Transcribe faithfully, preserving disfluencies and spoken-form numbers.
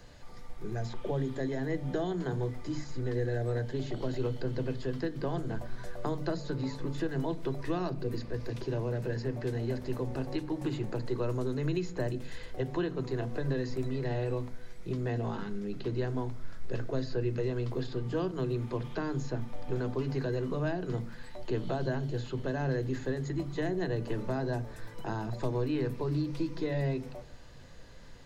La scuola italiana è donna, moltissime delle lavoratrici, quasi l'ottanta per cento è donna, ha un tasso di istruzione molto più alto rispetto a chi lavora per esempio negli altri comparti pubblici, in particolar modo nei ministeri, eppure continua a prendere seimila euro in meno annui. Chiediamo per questo, ripetiamo in questo giorno, l'importanza di una politica del governo che vada anche a superare le differenze di genere, che vada a favorire politiche